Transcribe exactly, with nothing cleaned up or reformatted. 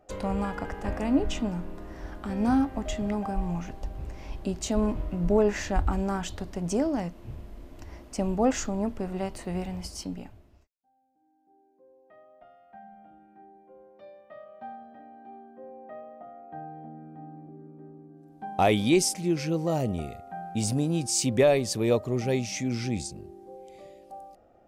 что она как-то ограничена, она очень многое может. И чем больше она что-то делает, тем больше у нее появляется уверенность в себе. А есть ли желание изменить себя и свою окружающую жизнь?